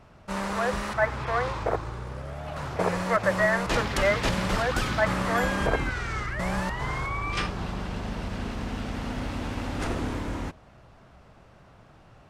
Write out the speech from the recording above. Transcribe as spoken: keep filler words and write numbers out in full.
West Pike Point. Rotterdam thirty-eight. West Pike Point.